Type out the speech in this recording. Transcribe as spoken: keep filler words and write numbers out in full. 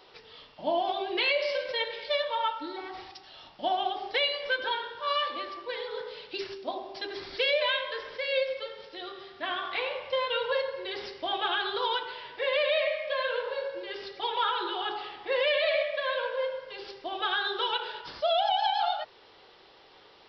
All nations in him are blessed, all things are done by his will. He spoke to the sea and the sea stood still. Now ain't that a witness for my Lord? Ain't that a witness for my Lord? Ain't that a witness for my Lord? So